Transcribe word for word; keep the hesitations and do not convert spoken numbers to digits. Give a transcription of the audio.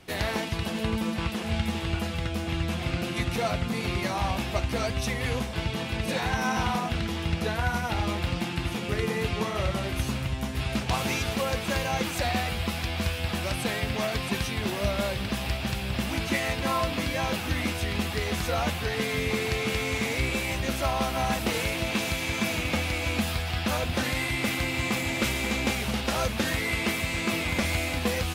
You cut me off, I cut you down, down. Serrated words. All these words that I said, the same words that you would. We can only agree to disagree. That's all I need. Agree.